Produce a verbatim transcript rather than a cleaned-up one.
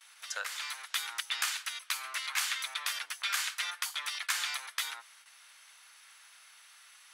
touch.